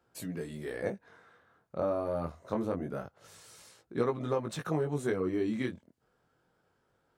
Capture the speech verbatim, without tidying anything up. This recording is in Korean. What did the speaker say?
있습니다, 이게. 아, 감사합니다. 여러분들도 한번 체크 한번 해보세요. 예, 이게